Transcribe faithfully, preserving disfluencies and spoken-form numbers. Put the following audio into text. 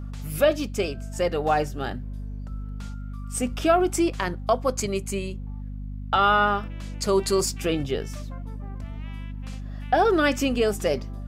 Vegetate, said the wise man. Security and opportunity are total strangers. Earl Nightingale said,